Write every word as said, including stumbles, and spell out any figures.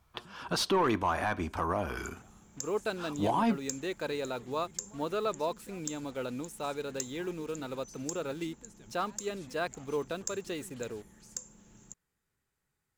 A story by Abby Perot. ಬ್ರೋಟನ್ನ ನಿಯಮಗಳು ಎಂದೇ ಕರೆಯಲಾಗುವ ಮೊದಲ ಬಾಕ್ಸಿಂಗ್ ನಿಯಮಗಳನ್ನು ಸಾವಿರದ ಏಳುನೂರ ನಲವತ್ತ್ ಮೂರರಲ್ಲಿ ಚಾಂಪಿಯನ್ ಜ್ಯಾಕ್ ಬ್ರೋಟನ್ ಪರಿಚಯಿಸಿದರು.